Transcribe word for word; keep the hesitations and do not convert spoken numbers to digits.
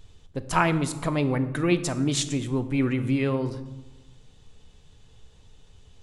The time is coming when greater mysteries will be revealed.